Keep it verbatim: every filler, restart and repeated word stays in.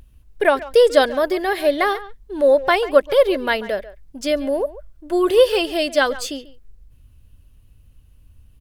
ପ୍ରତି ଜନ୍ମଦିନ ହେଲା ମୋ ପାଇଁ ଗୋଟେ ରିମାଇଣ୍ଡର୍ ଯେ ମୁଁ ବୁଢ଼ୀ ହେଇ ହେଇ ଯାଉଛି ।